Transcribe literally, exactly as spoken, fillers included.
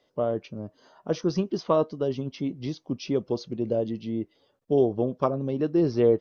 parte, né? Acho que o simples fato da gente discutir a possibilidade de, pô, vamos parar numa ilha deserta